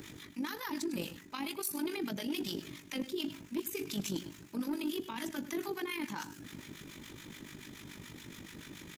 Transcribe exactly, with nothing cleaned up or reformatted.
नागार्जुन ने पारे को सोने में बदलने की तरकीब विकसित की थी। उन्होंने ही पारस पत्थर को बनाया था।